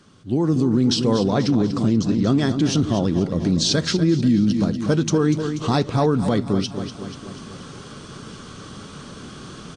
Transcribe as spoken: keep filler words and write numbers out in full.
Lord of the Rings star Elijah Wood claims that young actors in Hollywood are being sexually abused by predatory, high-powered vipers